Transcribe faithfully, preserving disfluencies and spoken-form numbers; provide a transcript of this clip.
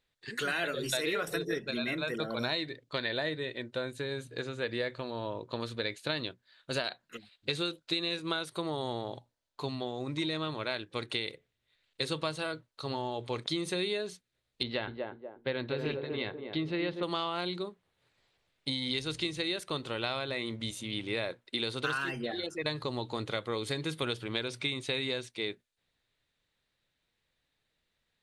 Claro, y sería Estaría bastante interestelar deprimente, la hablando con verdad. aire, con el aire, entonces eso sería como, como súper extraño. O sea, eso tienes más como, como un dilema moral, porque eso pasa como por quince días y ya. Pero entonces él tenía quince días tomaba algo y esos quince días controlaba la invisibilidad y los otros Ah, quince ya. días eran como contraproducentes por los primeros quince días que